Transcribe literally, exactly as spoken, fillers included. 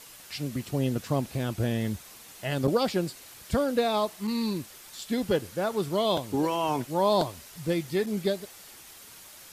between the Trump campaign and the Russians. Turned out, mm, stupid. That was wrong. Wrong. Wrong. They didn't get...